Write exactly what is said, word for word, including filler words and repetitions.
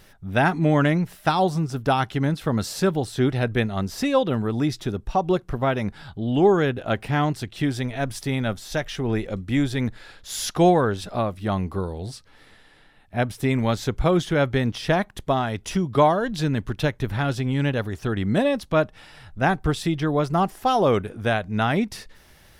That morning, thousands of documents from a civil suit had been unsealed and released to the public, providing lurid accounts accusing Epstein of sexually abusing scores of young girls. Epstein was supposed to have been checked by two guards in the protective housing unit every thirty minutes, but that procedure was not followed that night.